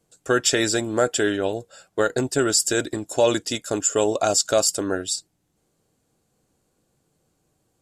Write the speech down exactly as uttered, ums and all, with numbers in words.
purchasing material were interested in quality control as customers.